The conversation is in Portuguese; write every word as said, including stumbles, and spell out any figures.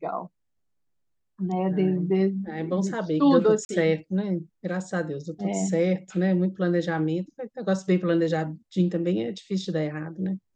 legal. Né? Desde, é, é bom saber tudo, que deu tudo assim. certo, né? Graças a Deus, deu tudo é. certo, né? Muito planejamento. Negócio bem planejadinho também é difícil de dar errado, né?